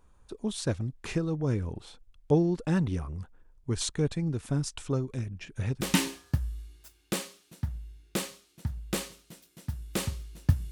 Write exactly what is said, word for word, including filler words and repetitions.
or seven killer whales, old and young, were skirting the fast flow edge ahead of them.